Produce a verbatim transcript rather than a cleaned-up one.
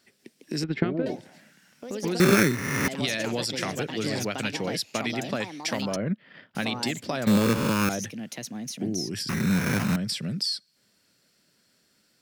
Is it the trumpet? Ooh. Was was it? Yeah, it was a trumpet. It was his weapon of choice, but he did play trombone, and he did play a modified. Just gonna test my instruments. Ooh, this is my instruments.